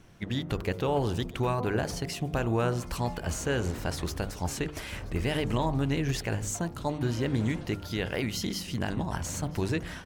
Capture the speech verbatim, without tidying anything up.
Rugby, top quatorze, victoire de la section paloise trente à seize face au Stade Français. Des Verts et Blancs menés jusqu'à la cinquante-deuxième minute et qui réussissent finalement à s'imposer